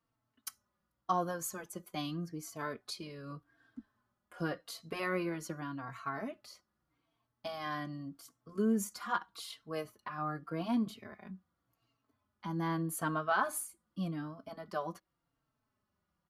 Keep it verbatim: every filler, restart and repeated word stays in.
all those sorts of things. We start to put barriers around our heart and lose touch with our grandeur. And then some of us, you know, in adult,